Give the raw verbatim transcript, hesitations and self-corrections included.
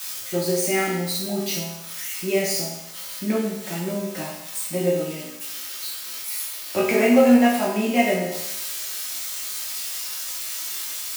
Los deseamos mucho y eso nunca, nunca debe doler. Porque vengo de una familia de